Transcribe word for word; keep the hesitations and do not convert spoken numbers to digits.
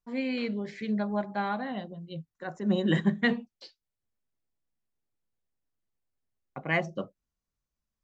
Hai due film da guardare, quindi grazie mille. A presto.